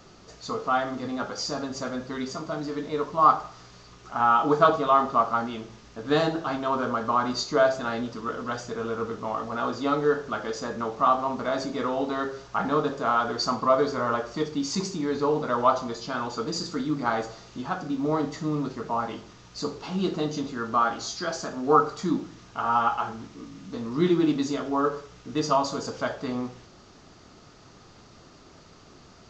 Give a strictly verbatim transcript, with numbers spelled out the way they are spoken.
So if I'm getting up at seven, seven thirty, sometimes even eight o'clock, uh, without the alarm clock, I mean, then I know that my body's stressed and I need to rest it a little bit more. When I was younger, like I said, no problem. But as you get older, I know that uh, there's some brothers that are like fifty, sixty years old that are watching this channel. So this is for you guys. You have to be more in tune with your body. So pay attention to your body. Stress at work too. Uh, I've been really, really busy at work. This also is affecting